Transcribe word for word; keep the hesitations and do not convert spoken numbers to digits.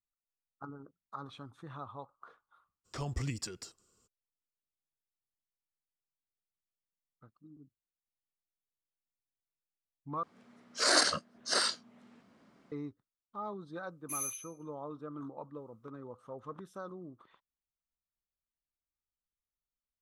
على علشان فيها هوك. completed. أكيد. ما إيه عاوز يقدم على الشغل وعاوز يعمل مقابلة وربنا يوفقه فبيسألوه.